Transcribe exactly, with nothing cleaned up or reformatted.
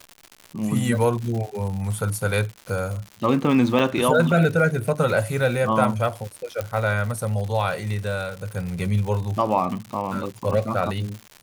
في وده. برضو مسلسلات. طب انت بالنسبه لك ايه المسلسلات افضل؟ بقى اللي طلعت الفترة الأخيرة اللي هي بتاع اه، مش عارف خمستاشر حلقة، يعني مثلا موضوع عائلي ده ده كان جميل برضو. طبعا طبعا، ده اتفرجت اتفرجت عليه. عليه.